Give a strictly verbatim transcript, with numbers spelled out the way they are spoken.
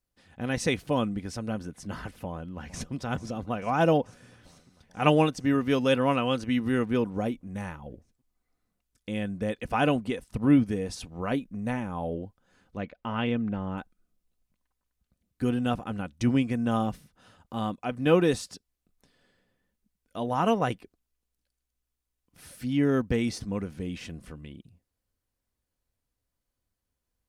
And I say fun because sometimes it's not fun. Like sometimes I'm like, oh, I don't, I don't want it to be revealed later on. I want it to be revealed right now. And that if I don't get through this right now, like I am not good enough. I'm not doing enough. Um, I've noticed a lot of like fear-based motivation for me.